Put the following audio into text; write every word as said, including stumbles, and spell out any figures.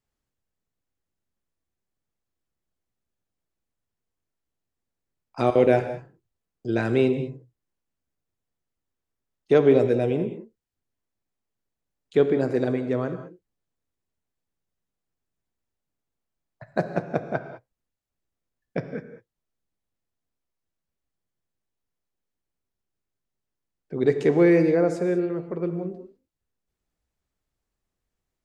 Ahora, Lamine. ¿Qué opinas de Lamine? ¿Qué opinas de Lamine Yamal? ¿Tú crees que puede llegar a ser el mejor del mundo?